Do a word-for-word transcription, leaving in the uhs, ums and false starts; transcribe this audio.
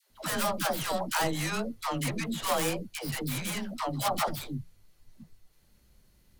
La présentation a lieu en début de soirée et se divise en trois parties.